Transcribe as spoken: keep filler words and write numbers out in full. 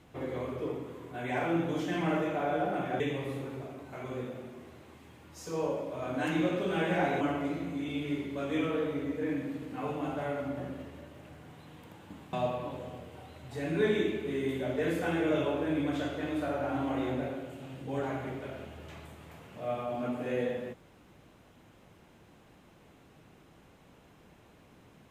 ಹೊರತು ನಾವು ಯಾರನ್ನು ದೂಷಣೆ ಮಾಡೋದಕ್ಕಾಗಲ್ಲ, ನಾವು ಯಾರಿಗೆ ಆಗೋದಿಲ್ಲ. ಸೊ ನಾನು ಇವತ್ತು ನಾಳೆ ಆಯ್ಕೆ ಮಾಡ್ತೀನಿ. ಈ ಬಂದಿರೋರು ಇದ್ರೆ ನಾವು ಮಾತಾಡೋಣ. ಜನರಲಿ ಈಗ ದೇವಸ್ಥಾನಗಳಲ್ಲಿ ಹೋದ್ರೆ ನಿಮ್ಮ ಶಕ್ತಿಯನುಸಾರ ದಾನ ಮಾಡಿ ಅಂತ ಬೋರ್ಡ್ ಹಾಕಿರ್ತಾರೆ. ಮತ್ತೆ